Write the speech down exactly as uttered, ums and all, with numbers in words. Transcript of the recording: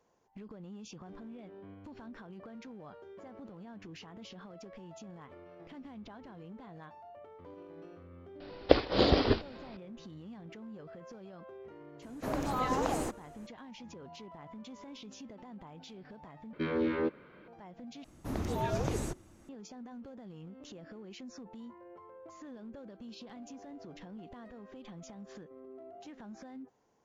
如果您也喜欢烹饪，不妨考虑关注我，在不懂要煮啥的时候就可以进来看看，找找灵感了。豆在人体营养中有何作用？成熟的豆有百分之二十九至百分之三十七的蛋白质和百分百分之有相当多的磷、铁和维生素 B。四棱豆的必需氨基酸组成与大豆非常相似，脂肪酸、